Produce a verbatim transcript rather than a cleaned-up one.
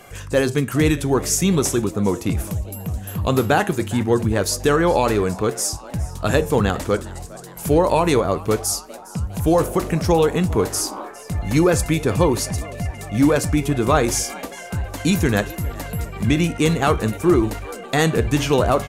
that has been created to work seamlessly with the motif. On the back of the keyboard we have stereo audio inputs, a headphone output, four audio outputs, four foot controller inputs, U S B to host, U S B to device, Ethernet, MIDI in, out, and through, and a digital output.